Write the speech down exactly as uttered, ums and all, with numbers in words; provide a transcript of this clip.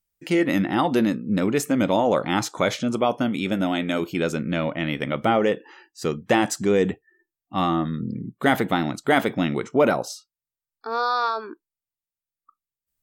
kid, and Al didn't notice them at all or ask questions about them, even though I know he doesn't know anything about it. So that's good. Um, graphic violence, graphic language. What else? Um,